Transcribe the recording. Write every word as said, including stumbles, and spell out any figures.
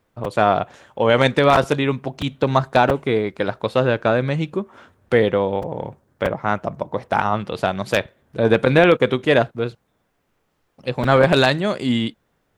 O sea, obviamente va a salir un poquito más caro que, que las cosas de acá de México, pero, pero ajá, tampoco es tanto, o sea, no sé. Eh, Depende de lo que tú quieras, pues. Es una vez al año y